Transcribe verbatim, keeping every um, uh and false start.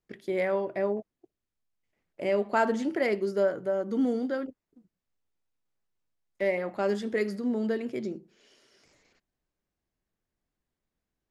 Porque é o, é o, é o quadro de empregos da, da- do mundo, é o, é o quadro de empregos do mundo é o LinkedIn.